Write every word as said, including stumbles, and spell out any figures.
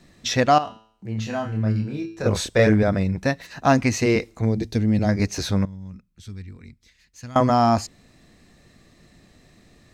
vincerà, vinceranno i Miami Heat, lo spero ovviamente, anche se, come ho detto prima, i Nuggets sono superiori. Sarà una